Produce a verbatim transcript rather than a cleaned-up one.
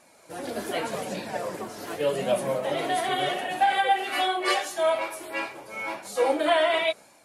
Wil je daarvoor?